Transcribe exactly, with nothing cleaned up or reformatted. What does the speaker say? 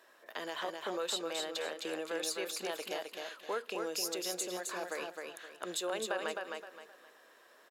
and a health promotion manager at the University of Connecticut, working with students in recovery. I'm joined by my